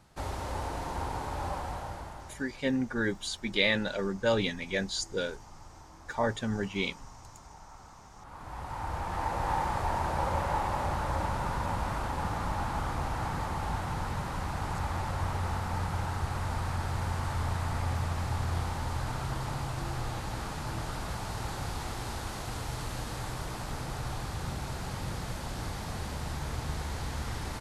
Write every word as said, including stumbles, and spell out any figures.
African groups began a rebellion against the Khartoum regime.